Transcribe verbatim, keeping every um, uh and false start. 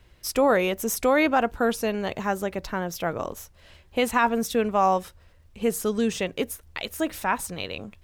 story. It's a story about a person that has like a ton of struggles. His happens to involve his solution. It's it's like fascinating.